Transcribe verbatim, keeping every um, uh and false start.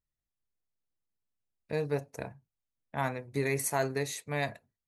Elbette. Yani bireyselleşme